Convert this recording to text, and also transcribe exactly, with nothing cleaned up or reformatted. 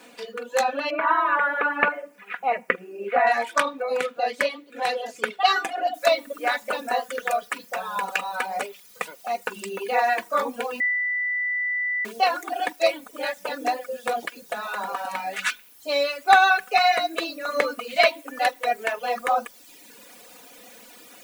Jesus arranhar. É filha com muita gente, mas assim tão de repente e às camas dos hospitais. É filha com muita tão de repente e às camas dos hospitais. Chego ao caminho direito, na perna levou